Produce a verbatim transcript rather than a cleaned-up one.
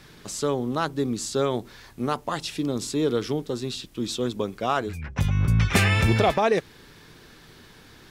Na demissão, na parte financeira, junto às instituições bancárias. O trabalho é